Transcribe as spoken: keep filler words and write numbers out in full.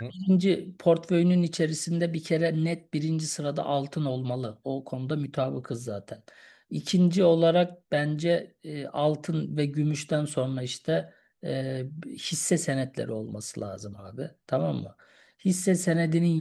Birinci portföyünün içerisinde bir kere net birinci sırada altın olmalı. O konuda mutabıkız zaten. İkinci olarak bence e, altın ve gümüşten sonra işte e, hisse senetleri olması lazım abi. Tamam mı? Hisse senedinin